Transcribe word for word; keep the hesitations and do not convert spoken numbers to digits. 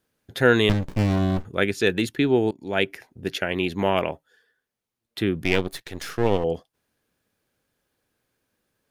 turn into, like I said, these people like the Chinese model to be able to control